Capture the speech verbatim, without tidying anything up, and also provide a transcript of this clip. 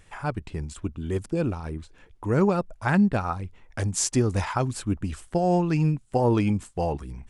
inhabitants would live their lives, grow up and die, and still the house would be falling, falling, falling.